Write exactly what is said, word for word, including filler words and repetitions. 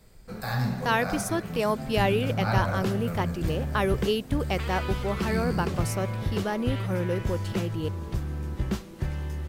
তাৰ পিছত তেওঁ প্যাৰীৰ এটা আঙুলি কাটিলে আৰু এইটো এটা উপহাৰৰ বাকচত শিৱানীৰ ঘৰলৈ পঠিয়াই দিয়ে।